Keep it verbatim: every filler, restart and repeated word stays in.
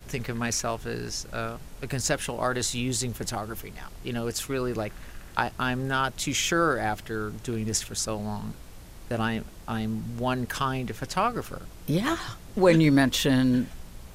think of myself as uh, a conceptual artist using photography now. You know, it's really like I, I'm not too sure after doing this for so long that I'm I'm one kind of photographer. Yeah. When you mention